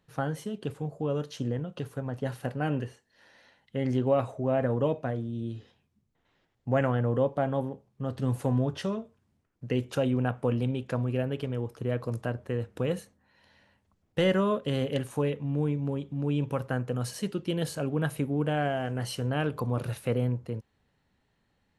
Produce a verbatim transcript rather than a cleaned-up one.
infancia, que fue un jugador chileno, que fue Matías Fernández. Él llegó a jugar a Europa y, bueno, en Europa no, no triunfó mucho. De hecho, hay una polémica muy grande que me gustaría contarte después. Pero eh, él fue muy, muy, muy importante. No sé si tú tienes alguna figura nacional como referente.